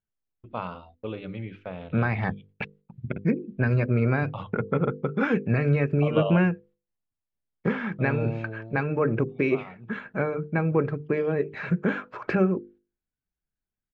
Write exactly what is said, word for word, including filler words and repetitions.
หรือเปล่าก็เลยยังไม่มีแฟนอะไรไม่ฮะ อย่างนี้ นางอยากมีมาก อ๋อ นางอยากมีเอาเหรอมากเๆนางออนางบ่นทุกปีสงสารเออนางบ่นทุกปีว่าพวกเธอ